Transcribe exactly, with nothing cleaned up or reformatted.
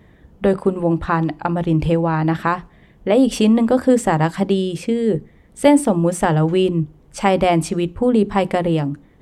โดยคุณวงศ์พันธ์อมรินทร์เทวานะคะและอีกชิ้นหนึ่งก็คือสารคดีชื่อเส้นสมมุติสารวินชายแดนชีวิตผู้ลี้ภัยกะเหรี่ยง